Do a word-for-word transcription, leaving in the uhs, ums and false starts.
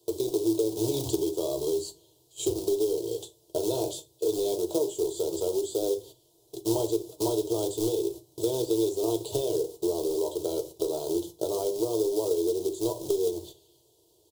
The people who don't need to be farmers shouldn't be doing it. And that, in the agricultural sense, I would say, might, might apply to me. The only thing is that I care rather a lot about the land, and I rather worry that if it's not being